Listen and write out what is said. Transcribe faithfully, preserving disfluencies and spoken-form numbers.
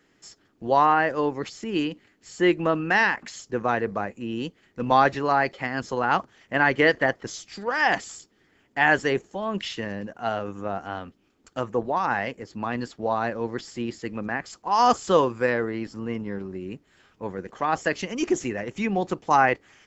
y over c, sigma max divided by E. The moduli cancel out, and I get that the stress as a function of, uh, um, of the y is minus y over c sigma max, also varies linearly over the cross-section. And you can see that if you multiplied